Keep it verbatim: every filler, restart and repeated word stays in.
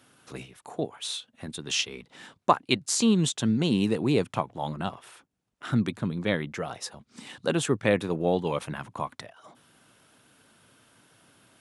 Of course, answered the shade, but it seems to me that we have talked long enough. I'm becoming very dry, so let us repair to the Waldorf and have a cocktail.